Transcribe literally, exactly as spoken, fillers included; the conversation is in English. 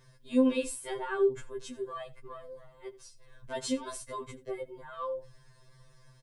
You may set out what you like, my lads, but you must go to bed now.